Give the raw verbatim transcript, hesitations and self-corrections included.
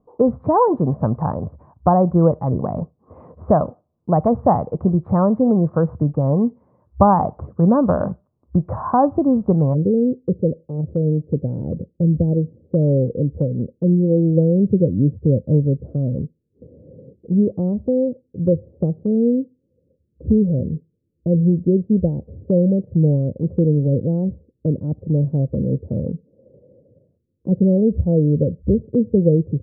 is challenging sometimes, but I do it anyway. So, like I said, it can be challenging when you first begin, but remember, because it is demanding, it's an offering to God, and that is so important, and you will learn to get used to it over time. You offer the suffering to Him, and He gives you back so much more, including weight loss and optimal health in return. I can only tell you that this is the way to